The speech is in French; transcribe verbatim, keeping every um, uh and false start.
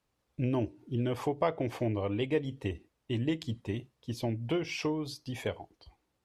Non, il ne faut pas confondre l'égalité et l'équité qui sont deux choses différentes.